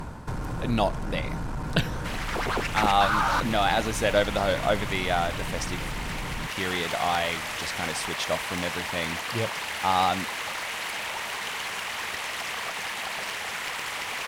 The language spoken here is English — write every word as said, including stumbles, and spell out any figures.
not there. um, no, as I said, over the over the uh, the festive period, I just kind of switched off from everything. Yep. Um,